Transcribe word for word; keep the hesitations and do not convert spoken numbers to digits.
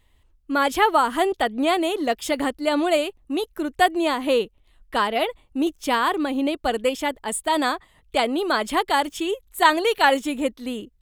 माझ्या वाहन तज्ज्ञाने लक्ष घातल्यामुळे मी कृतज्ञ आहे, कारण मी चार महिने परदेशात असताना त्यांनी माझ्या कारची चांगली काळजी घेतली.